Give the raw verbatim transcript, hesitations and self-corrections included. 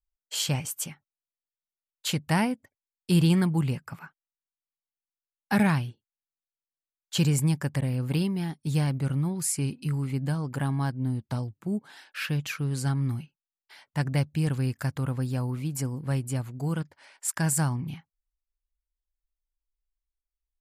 Счастье. Читает Ирина Булекова. Рай. Через некоторое время я обернулся и увидал громадную толпу, шедшую за мной. Тогда первый, которого я увидел, войдя в город, сказал мне: